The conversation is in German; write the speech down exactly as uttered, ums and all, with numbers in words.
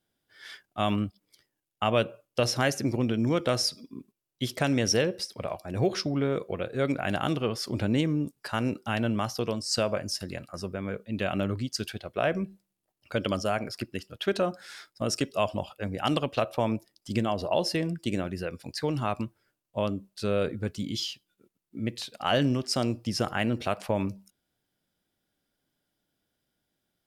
Ähm, aber das heißt im Grunde nur, dass ich kann mir selbst oder auch eine Hochschule oder irgendein anderes Unternehmen kann einen Mastodon-Server installieren. Also wenn wir in der Analogie zu Twitter bleiben, könnte man sagen, es gibt nicht nur Twitter, sondern es gibt auch noch irgendwie andere Plattformen, die genauso aussehen, die genau dieselben Funktionen haben und äh, über die ich mit allen Nutzern dieser einen Plattform